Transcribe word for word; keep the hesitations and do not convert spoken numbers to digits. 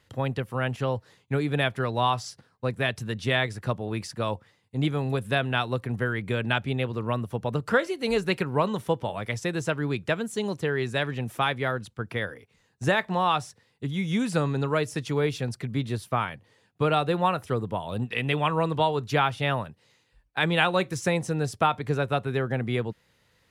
point differential, you know, even after a loss like that to the Jags a couple of weeks ago. And even with them not looking very good, not being able to run the football. The crazy thing is they could run the football. Like I say this every week. Devin Singletary is averaging five yards per carry. Zach Moss, if you use him in the right situations, could be just fine. But uh, they want to throw the ball, and, and they want to run the ball with Josh Allen. I mean, I like the Saints in this spot because I thought that they were going to be able